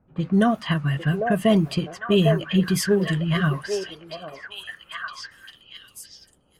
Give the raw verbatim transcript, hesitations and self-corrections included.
did not, however, prevent its being a disorderly house.